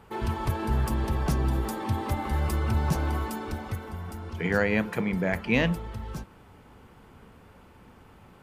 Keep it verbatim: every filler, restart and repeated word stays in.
So here I am coming back in.